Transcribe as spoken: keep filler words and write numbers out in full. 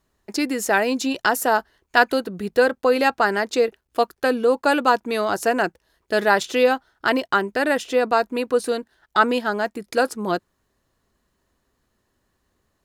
ची दिसाळीं जी आसा तातूंत भितर पयल्या पानाचेर फकत लोकल बातम्यो आसनात तर राष्ट्रीय आनी आंतरराष्ट्रीय बातमी पसून आमी हांगा तितलोच महत्व